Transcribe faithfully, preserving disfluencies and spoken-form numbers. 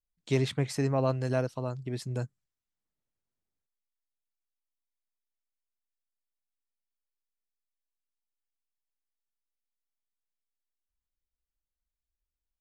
Gelişmek istediğim alan neler falan gibisinden.